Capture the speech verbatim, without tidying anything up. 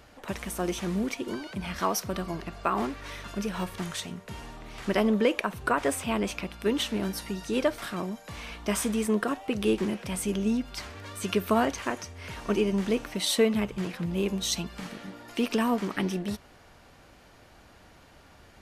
Der Podcast soll dich ermutigen, in Herausforderungen erbauen und dir Hoffnung schenken. Mit einem Blick auf Gottes Herrlichkeit wünschen wir uns für jede Frau, dass sie diesen Gott begegnet, der sie liebt, sie gewollt hat und ihr den Blick für Schönheit in ihrem Leben schenken will. Wir glauben an die Bibel.